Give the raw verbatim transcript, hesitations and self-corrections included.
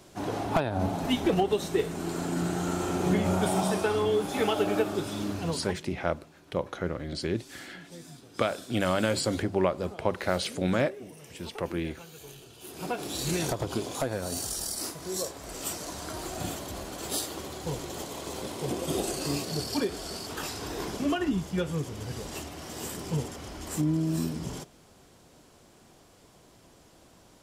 はいはい。で一回戻してグリップさせたのうちがまた出た時あの safety hub dot co dot n z. But you know, I know some people like the podcast format, which is probably 叩く締める叩くはいはいはい。例えばこれこのまでに気がするんですよね。このうん。